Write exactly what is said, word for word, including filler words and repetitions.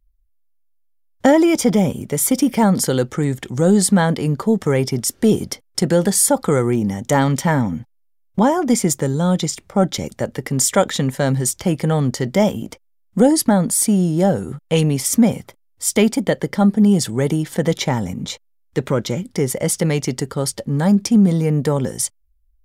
Earlier today, the City Council approved Rosemount Incorporated's bid to build a soccer arena downtown. While this is the largest project that the construction firm has taken on to date, Rosemount's C E O, Amy Smith, stated that the company is ready for the challenge. The project is estimated to cost ninety million dollars.